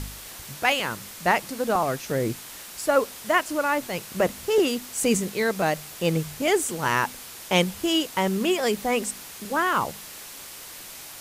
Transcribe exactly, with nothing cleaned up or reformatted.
Bam! Back to the Dollar Tree. So that's what I think. But he sees an earbud in his lap, and he immediately thinks, wow,